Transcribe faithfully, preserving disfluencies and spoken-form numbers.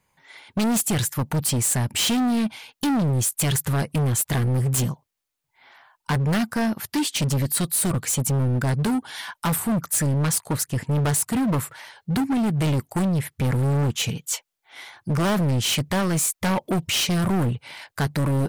Министерство путей сообщения и Министерство иностранных дел. Однако в тысяча девятьсот сорок седьмом году о функции московских небоскребов думали далеко не в первую очередь. Главной считалась та общая роль, которую